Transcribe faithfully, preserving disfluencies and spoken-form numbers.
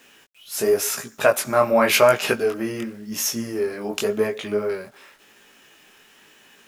c'est pratiquement moins cher que de vivre ici euh, au Québec, là.